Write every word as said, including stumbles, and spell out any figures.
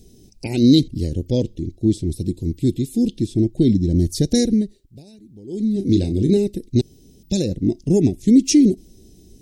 anni gli aeroporti in cui sono stati compiuti i furti sono quelli di Lamezia Terme, Bari, Bologna, Milano Linate, Palermo, Roma Fiumicino,